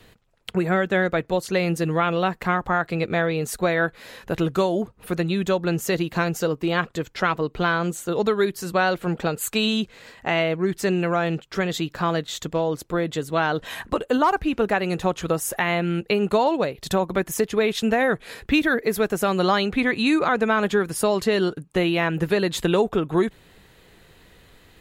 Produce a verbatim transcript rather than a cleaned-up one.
We heard there about bus lanes in Ranelagh, car parking at Merrion Square that'll go for the new Dublin City Council, the active travel plans. The other routes as well from Clonskee, uh, routes in and around Trinity College to Ballsbridge as well. But a lot of people getting in touch with us um, in Galway to talk about the situation there. Peter is with us on the line. Peter, you are the manager of the Salthill, the, um, the village, the local group.